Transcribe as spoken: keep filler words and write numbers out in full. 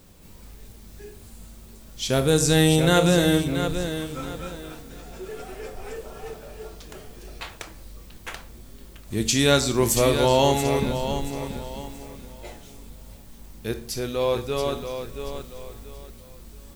شب زینب یکی از رفقامون اطلاع داد